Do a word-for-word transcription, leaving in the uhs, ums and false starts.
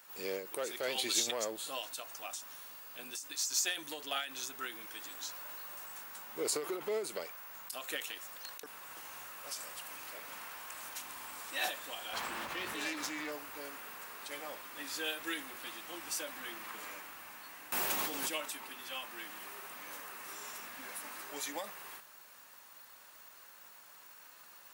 Yeah, great fancies in Wales. Oh, top class. And it's the same bloodline as the Berrigan pigeons. Let's look at the birds, mate. Okay, Keith. That's a nice breed, isn't it? Yeah, quite a nice breed, Keith. Is he the old um, Jane Hall? He's a uh, Berrigan pigeon, one hundred percent Berrigan pigeon. Yeah. The majority of pigeons aren't Berrigan. Yeah. Was he one?